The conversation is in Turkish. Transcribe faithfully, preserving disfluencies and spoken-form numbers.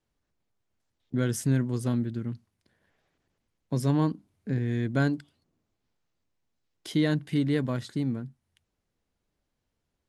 Böyle sinir bozan bir durum. O zaman e, ben Key and Peele'ye başlayayım ben.